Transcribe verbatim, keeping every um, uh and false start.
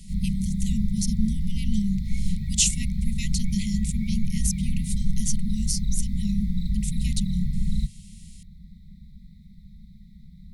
If the thumb was abnormally long, which fact prevented the hand from being as beautiful as it was, somehow, unforgettable.